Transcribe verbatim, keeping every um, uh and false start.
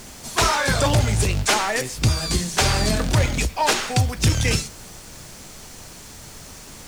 Fire. The homies ain't tired. It's my desire to break you off for what you can't.